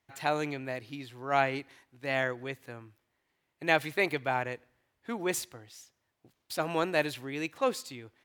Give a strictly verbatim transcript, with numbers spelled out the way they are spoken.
telling him that he's right there with him. And now if you think about it, who whispers? Someone that is really close to you.